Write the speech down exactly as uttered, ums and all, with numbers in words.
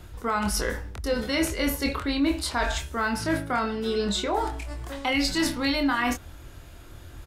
bronzer. So this is the Creamy Touch bronzer from Nilens Jord, and it's just really nice.